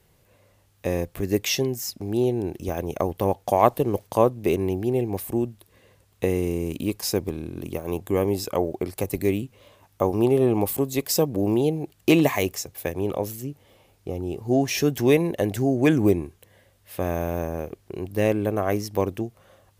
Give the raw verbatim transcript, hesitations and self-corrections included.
آآ predictions مين يعني أو توقعات النقاد بإن مين المفروض آآ يكسب ال يعني الجراميز أو الcategory أو مين اللي المفروض يكسب ومين اللي هيكسب، فاهمين قصدي؟ يعني who should win and who will win. فده اللي أنا عايز برضه